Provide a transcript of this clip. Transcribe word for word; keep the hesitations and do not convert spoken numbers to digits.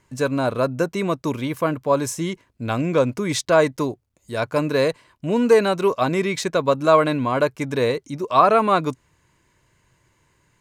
ಮ್ಯಾನೇಜರ್ನ ರದ್ದತಿ ಮತ್ತು refund policy ನಂಗಂತೂ ಇಷ್ಟ ಆಯ್ತು, ಯಾಕಂದ್ರೆ ಮುಂದೇನಾದ್ರೂ ಅನಿರೀಕ್ಷಿತ ಬದ್ಲಾವಣೆನ್ ಮಾಡಕ್ಕಿದ್ರೆ ಇದು ಆರಾಮ ಆಗುತ್ತೆ.